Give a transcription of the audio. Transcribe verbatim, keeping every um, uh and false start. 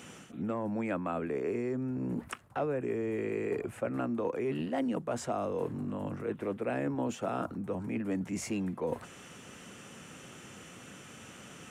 No, muy amable. Eh, a ver, eh, Fernando, el año pasado nos retrotraemos a dos mil veinticinco.